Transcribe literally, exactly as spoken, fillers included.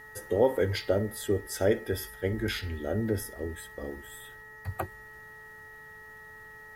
Das Dorf entstand zur Zeit des Fränkischen Landesausbaus.